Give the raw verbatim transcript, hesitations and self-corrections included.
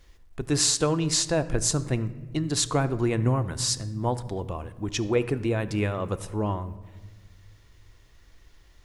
But this stony step had something indescribably enormous and multiple about it, which awakened the idea of a throng.